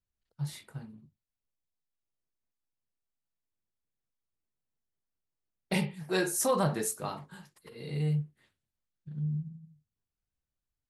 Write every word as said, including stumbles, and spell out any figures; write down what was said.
確かに。え、えそうなんですか？えー、うん